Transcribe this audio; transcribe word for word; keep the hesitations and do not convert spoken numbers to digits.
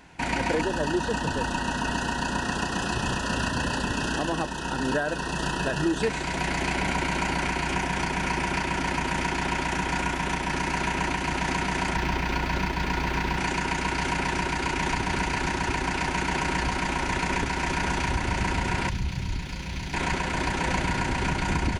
Me prenden las luces porque vamos a, a mirar las luces.